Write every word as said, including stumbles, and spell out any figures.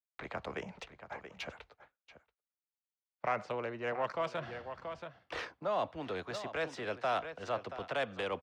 Applicato venti, applicato venti, certo, certo. Franzo, volevi dire qualcosa? Volevi dire qualcosa? No, appunto che questi no, prezzi in realtà, prezzi esatto, in realtà potrebbero